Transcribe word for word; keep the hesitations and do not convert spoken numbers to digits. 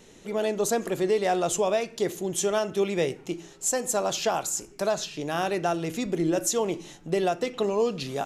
rimanendo sempre fedele alla sua vecchia e funzionante Olivetti, senza lasciarsi trascinare dalle fibrillazioni della tecnologia